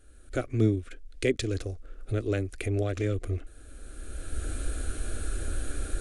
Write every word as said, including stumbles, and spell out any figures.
That moved, gaped a little, and at length came widely open.